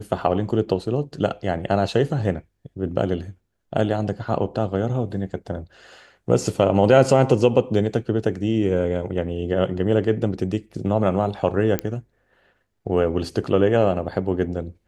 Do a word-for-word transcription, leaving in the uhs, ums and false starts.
حوالين كل التوصيلات، لا يعني انا شايفها هنا بتبقلل هنا. قال لي عندك حق وبتاع، غيرها والدنيا كانت تمام. بس فمواضيع صراحة انت تظبط دنيتك في بيتك دي آه، يعني ج- جميلة جدا، بتديك نوع من انواع الحرية كده و- والاستقلالية، انا بحبه جدا.